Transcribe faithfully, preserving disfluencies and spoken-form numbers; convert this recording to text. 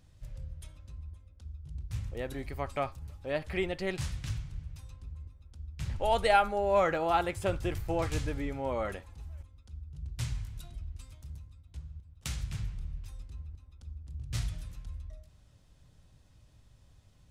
Og jeg bruker farta. Og jeg kliner til. Å, det er mål! Og Alex Hunter får sitt debutmål.